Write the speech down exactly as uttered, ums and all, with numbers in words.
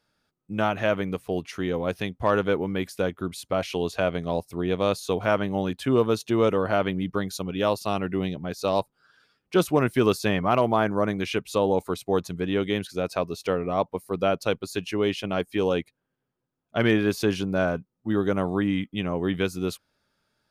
not having the full trio. I think part of it, what makes that group special, is having all three of us. So having only two of us do it, or having me bring somebody else on, or doing it myself, just wouldn't feel the same. I don't mind running the ship solo for sports and video games because that's how this started out. But for that type of situation, I feel like I made a decision that we were going to re, you know, revisit this